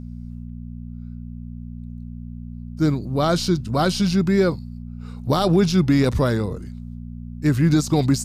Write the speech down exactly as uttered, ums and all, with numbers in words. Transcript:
then why should why should you be a why would you be a priority if you're just gonna be